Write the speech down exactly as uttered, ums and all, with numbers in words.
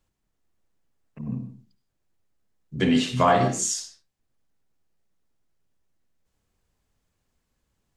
Bin ich weiß?